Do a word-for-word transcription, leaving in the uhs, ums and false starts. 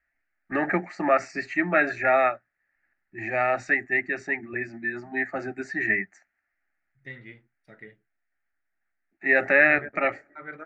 Não que eu costumasse assistir, mas já, já aceitei que ia ser inglês mesmo e fazer desse jeito. Entendi, saquei. E até Na pra. verdade, na verdade